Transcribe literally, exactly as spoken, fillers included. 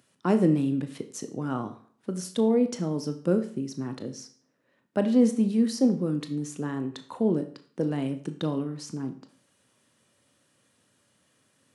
Either name befits it well, for the story tells of both these matters, but it is the use and wont in this land to call it the Lay of the Dolorous Knight.